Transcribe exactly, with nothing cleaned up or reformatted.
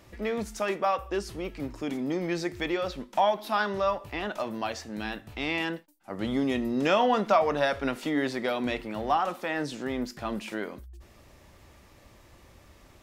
News to tell you about this week, including new music videos from All Time Low and Of Mice and Men, and a reunion no one thought would happen a few years ago, making a lot of fans' dreams come true.